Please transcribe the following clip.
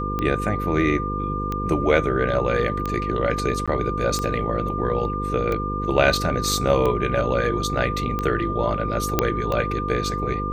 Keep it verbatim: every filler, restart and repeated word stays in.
Yeah, thankfully, the weather in L A in particular, I'd say it's probably the best anywhere in the world. The, the last time it snowed in L A was nineteen thirty-one, and that's the way we like it, basically.